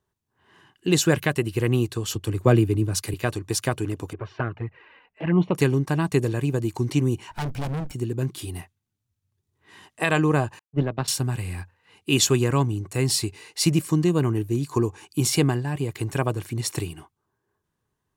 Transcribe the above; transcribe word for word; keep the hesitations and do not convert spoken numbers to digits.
Le sue arcate di granito, sotto le quali veniva scaricato il pescato in epoche passate, erano state allontanate dalla riva dei continui ampliamenti delle banchine. Era l'ora della bassa marea e i suoi aromi intensi si diffondevano nel veicolo insieme all'aria che entrava dal finestrino.